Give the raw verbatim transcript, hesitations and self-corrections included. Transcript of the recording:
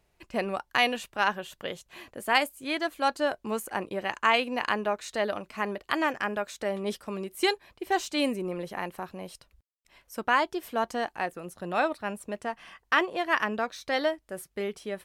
der nur eine Sprache spricht. Das heißt, jede Flotte muss an ihre eigene Andockstelle und kann mit anderen Andockstellen nicht kommunizieren, die verstehen sie nämlich einfach nicht. Sobald die Flotte, also unsere Neurotransmitter, an ihrer Andockstelle, das Bild hier